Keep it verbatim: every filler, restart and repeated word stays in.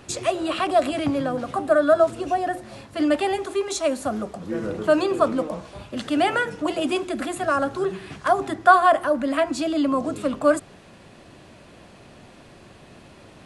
مش اي حاجه غير ان لو لا قدر الله لو في فيروس في المكان اللي انتوا فيه مش هيوصل لكم. فمن فضلكم الكمامه والايدين تتغسل على طول او تتطهر او بالهاند جيل اللي موجود في الكورس.